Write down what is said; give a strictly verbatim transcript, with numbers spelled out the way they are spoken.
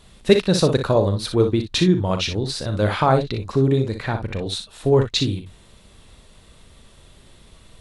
Thickness of the columns will be two modules and their height including the capitals fourteen.